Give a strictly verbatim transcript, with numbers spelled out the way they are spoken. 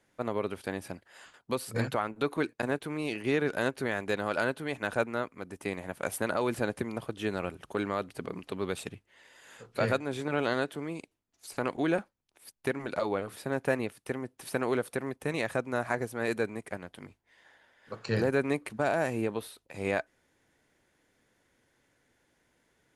انا برضو في تاني سنة. بص، انتوا بجد؟ عندكم الاناتومي غير الاناتومي عندنا. هو الاناتومي احنا اخدنا مادتين. احنا في اسنان اول سنتين بناخد جنرال، كل المواد بتبقى من طب بشري. اوكي. فاخدنا جنرال اناتومي في سنة اولى في الترم الاول، وفي سنة تانية في الترم في سنة اولى في الترم التاني اخدنا حاجة اسمها ايداد نيك اناتومي. اوكي. الايداد نيك بقى هي، بص هي